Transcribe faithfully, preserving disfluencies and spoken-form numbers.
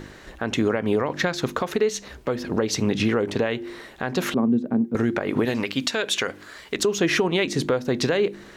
And to Remy Rochas of Cofidis, both racing the Giro today, and to Flanders and Roubaix winner Niki Terpstra. It's also Sean Yates' birthday today,